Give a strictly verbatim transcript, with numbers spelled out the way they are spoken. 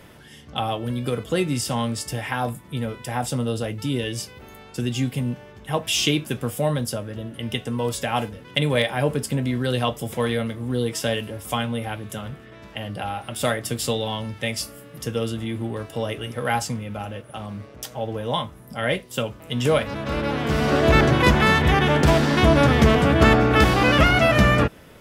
uh, when you go to play these songs to have, you know, to have some of those ideas so that you can help shape the performance of it and, and get the most out of it. Anyway, I hope it's going to be really helpful for you. I'm really excited to finally have it done. And uh, I'm sorry it took so long. Thanks to those of you who were politely harassing me about it um, all the way along. All right, so enjoy.